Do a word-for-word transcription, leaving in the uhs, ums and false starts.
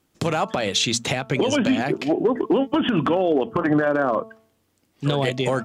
put out by it. She's tapping what his back. He, what, what was his goal of putting that out? No or, idea. Or